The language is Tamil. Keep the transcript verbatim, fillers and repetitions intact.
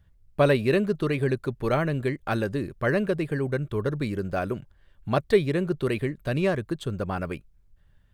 பல இறங்கு துறைகளுக்குப் புராணங்கள் அல்லது பழங்கதைகளுடன் தொடர்பு இருந்தாலும், மற்ற இறங்கு துறைகள் தனியாருக்குச் சொந்தமானவை.